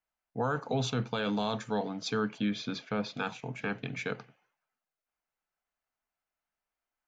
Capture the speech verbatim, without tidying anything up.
Warwick also play a large role in Syracuse's first national championship.